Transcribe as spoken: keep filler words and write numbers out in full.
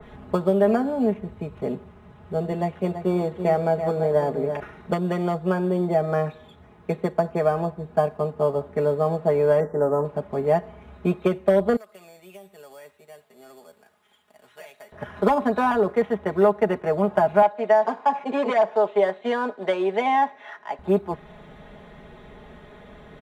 Pues donde más nos necesiten, donde la gente sea más vulnerable, donde nos manden llamar, que sepan que vamos a estar con todos, que los vamos a ayudar y que los vamos a apoyar, y que todo lo que me digan se lo voy a decir al señor gobernador. Perfecto. Pues vamos a entrar a lo que es este bloque de preguntas rápidas y de asociación de ideas. Aquí, pues...